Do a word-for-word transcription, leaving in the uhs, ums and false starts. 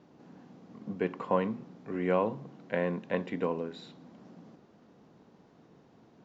Bitcoin Riyal and N T Dollars